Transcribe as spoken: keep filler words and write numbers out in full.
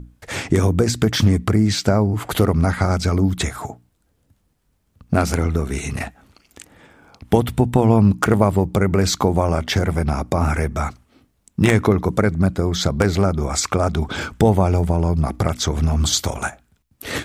Jeho bezpečný prístav, v ktorom nachádzal útechu. Nazrel do Víne. Pod popolom krvavo prebleskovala červená pahreba. Niekoľko predmetov sa bez ľadu a skladu povaľovalo na pracovnom stole.